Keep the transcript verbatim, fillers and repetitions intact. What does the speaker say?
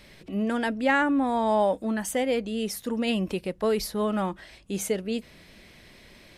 Non abbiamo una serie di strumenti che poi sono i servizi